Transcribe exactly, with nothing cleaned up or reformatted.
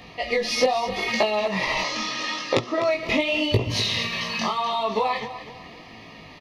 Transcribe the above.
Get yourself uh, acrylic paint, uh, black